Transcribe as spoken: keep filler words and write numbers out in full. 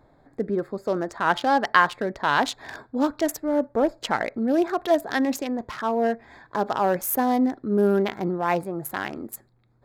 The beautiful soul Natasha of AstroTosh walked us through our birth chart and really helped us understand the power of our sun, moon, and rising signs.